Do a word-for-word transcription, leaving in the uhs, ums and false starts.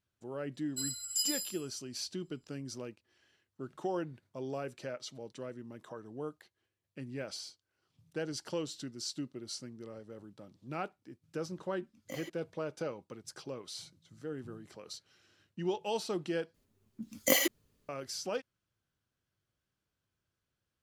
where I do ridiculously stupid things like record a live cast while driving my car to work. And yes, that is close to the stupidest thing that I've ever done. Not, it doesn't quite hit that plateau, but it's close. It's very, very close. You will also get a slight